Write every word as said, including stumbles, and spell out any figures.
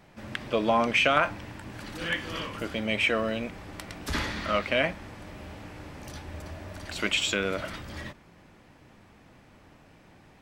The long shot. Quickly make sure we're in. Okay. Switch to the